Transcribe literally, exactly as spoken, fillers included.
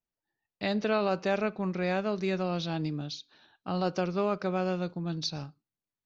Entra a la terra conreada el dia de les ànimes, en la tardor acabada de començar.